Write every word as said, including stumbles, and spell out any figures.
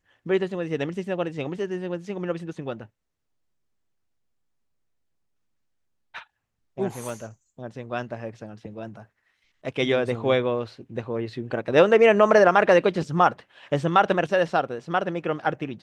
mil ochocientos cincuenta y siete, mil seiscientos cuarenta y cinco, mil setecientos cincuenta y cinco, mil novecientos cincuenta. En el Uf. cincuenta, en el cincuenta, Hexa, en el cincuenta. Es que yo de Vamos a ver. juegos, de juegos, yo soy un crack. ¿De dónde viene el nombre de la marca de coches Smart? Smart Mercedes Art, Smart Micro Artillery.